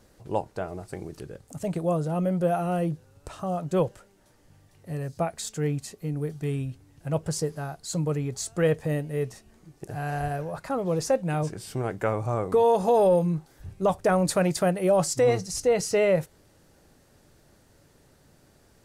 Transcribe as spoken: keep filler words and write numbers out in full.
lockdown, I think we did it. I think it was. I remember I parked up at a back street in Whitby, and opposite that somebody had spray painted, yeah. uh, well, I can't remember what it said now. It's something like go home. Go home, lockdown twenty twenty, or stay, mm. stay safe.